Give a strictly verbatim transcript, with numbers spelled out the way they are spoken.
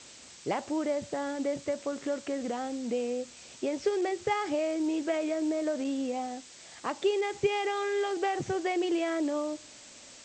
la pureza de este folclor que es grande, y en sus mensajes mil bellas melodías. Aquí nacieron los versos de Emiliano,